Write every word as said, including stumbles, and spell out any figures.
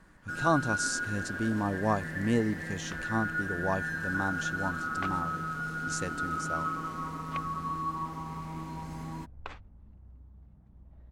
I can't ask her to be my wife merely because she can't be the wife of the man she wanted to marry, he said to himself.